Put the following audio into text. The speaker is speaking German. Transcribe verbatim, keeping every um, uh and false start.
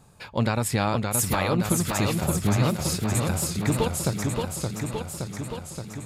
Und da das Jahr zweiundfünfzig fast hat, ist das Geburtstag, Geburtstag, Geburtstag, Geburtstag, Geburtstag.